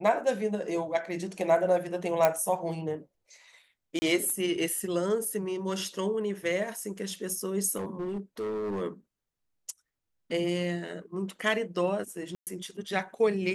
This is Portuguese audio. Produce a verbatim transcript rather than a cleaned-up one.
Nada da vida, eu acredito que nada na vida tem um lado só ruim, né? E esse, esse lance me mostrou um universo em que as pessoas são muito, é, muito caridosas, no sentido de acolher